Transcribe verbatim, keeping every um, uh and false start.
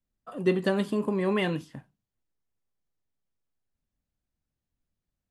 Debitando cinco mil menos, cara.